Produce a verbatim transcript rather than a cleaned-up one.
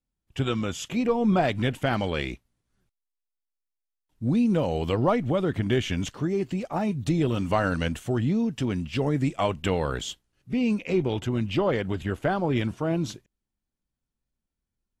to the mosquito magnet family. We know the right weather conditions create the ideal environment for you to enjoy the outdoors. Being able to enjoy it with your family and friends